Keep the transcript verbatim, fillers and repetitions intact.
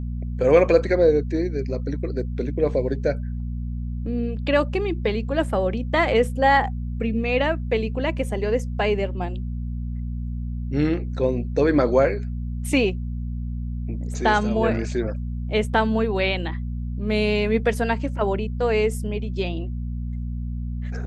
Pero bueno, platícame de ti, de la película, de tu película favorita. Mm, creo que mi película favorita es la primera película que salió de Spider-Man. Mm, con Tobey Maguire. Sí, Sí, está está muy, buenísima. está muy buena. Me- mi personaje favorito es Mary Jane.